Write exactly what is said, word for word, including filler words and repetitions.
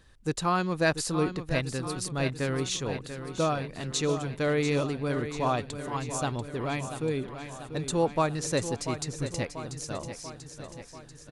The time of absolute dependence was made very short, though, and children very early were required to find some of their own food, and taught by necessity to protect themselves.